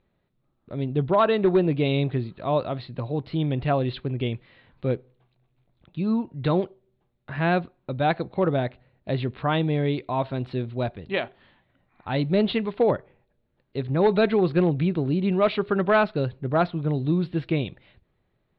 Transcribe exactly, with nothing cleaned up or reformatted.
I mean, they're brought in to win the game because obviously the whole team mentality is to win the game. But you don't have a backup quarterback as your primary offensive weapon. Yeah. I mentioned before, if Noah Vedral was going to be the leading rusher for Nebraska, Nebraska was going to lose this game.